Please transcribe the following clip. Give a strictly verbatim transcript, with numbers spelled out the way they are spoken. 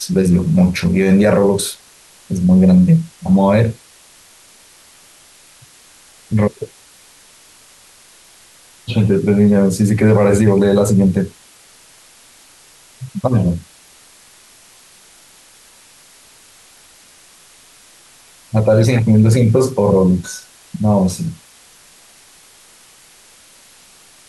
les dio mucho. Y hoy en día Roblox es muy grande. Vamos a ver. Roblox ochenta y tres millones. Sí, sí que te parece. Lee la siguiente. Vale. Atari cinco mil doscientos o Roblox. No, sí.